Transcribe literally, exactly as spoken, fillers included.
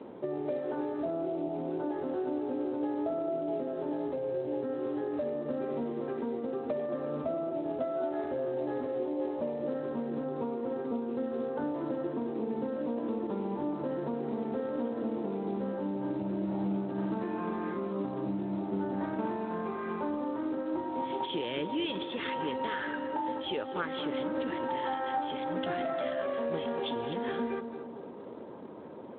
雪越下越大，雪花旋转着，旋转着，美极了。